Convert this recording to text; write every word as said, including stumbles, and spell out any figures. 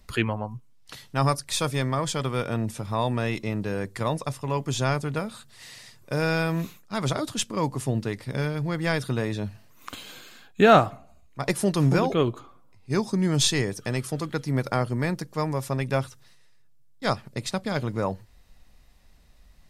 prima man. Nou had Xavier Maus hadden we een verhaal mee in de krant afgelopen zaterdag. Uh, hij was uitgesproken, vond ik. Uh, hoe heb jij het gelezen? Ja. Maar ik vond hem vond wel ik ook. heel genuanceerd. En ik vond ook dat hij met argumenten kwam waarvan ik dacht... ja, ik snap je eigenlijk wel.